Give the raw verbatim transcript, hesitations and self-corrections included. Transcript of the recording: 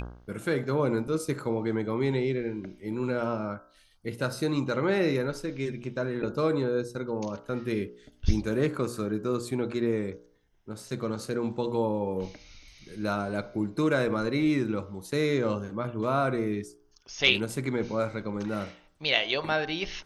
Perfecto, bueno, entonces como que me conviene ir en, en una estación intermedia, no sé qué, qué tal el otoño, debe ser como bastante pintoresco, sobre todo si uno quiere, no sé, conocer un poco la, la cultura de Madrid, los museos, demás lugares, eh, Sí, no sé qué me podés recomendar. mira, yo Madrid